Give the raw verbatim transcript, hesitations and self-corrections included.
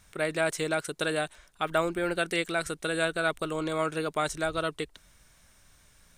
Price लगा छः लाख सत्तर हज़ार। आप डाउन पेमेंट करते एक लाख सत्तर हज़ार का आपका लोन अमाउंट रहेगा पाँच लाख और आप टेक